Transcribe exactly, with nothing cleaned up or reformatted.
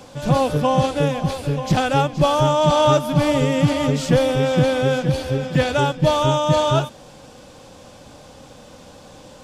تا خانه کرم باز میشه دلم باز